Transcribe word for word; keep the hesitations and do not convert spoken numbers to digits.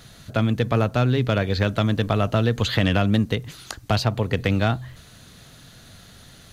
altamente palatable, y para que sea altamente palatable, pues generalmente pasa porque tenga